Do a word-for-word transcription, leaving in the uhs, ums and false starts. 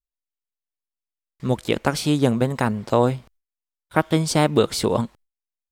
Một chiếc taxi dừng bên cạnh tôi. Khách trên xe bước xuống.